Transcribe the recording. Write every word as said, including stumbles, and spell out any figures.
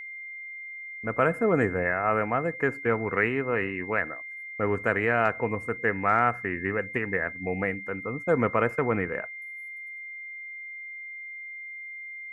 Me parece buena idea, además de que estoy aburrido y bueno, me gustaría conocerte más y divertirme al momento, entonces me parece buena idea.